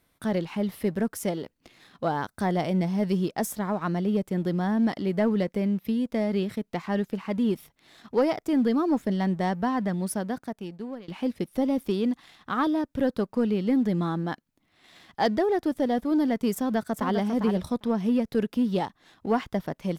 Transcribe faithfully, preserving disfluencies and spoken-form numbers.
قار الحلف في بروكسل، وقال إن هذه أسرع عملية انضمام لدولة في تاريخ التحالف الحديث، ويأتي انضمام فنلندا بعد مصادقة دول الحلف الثلاثين على بروتوكول الانضمام. الدولة الثلاثون التي صادقت على هذه الخطوة هي تركيا، واحتفت